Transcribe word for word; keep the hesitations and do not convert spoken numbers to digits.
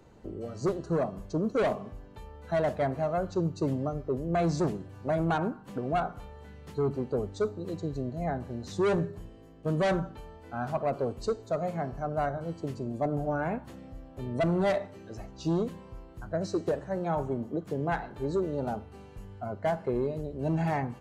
dự thưởng, trúng thưởng, hay là kèm theo các chương trình mang tính may rủi, may mắn, đúng không ạ? Rồi thì tổ chức những cái chương trình khách hàng thường xuyên, vân vân. À, hoặc là tổ chức cho khách hàng tham gia các cái chương trình văn hóa, văn nghệ, giải trí, à, các sự kiện khác nhau vì mục đích khuyến mại. Ví dụ như là à, các cái ngân hàng